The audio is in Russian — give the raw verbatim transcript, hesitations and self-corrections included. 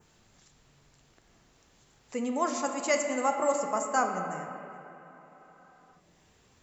ты не можешь отвечать мне на вопросы поставленные